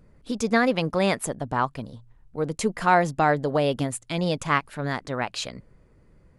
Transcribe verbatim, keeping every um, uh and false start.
He did not even glance at the balcony, where the two cars barred the way against any attack from that direction.